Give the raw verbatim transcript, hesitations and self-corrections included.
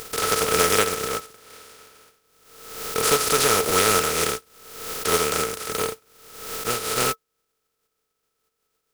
投げられた時は、そうするとじゃあ親が投げるってことになるんですけど、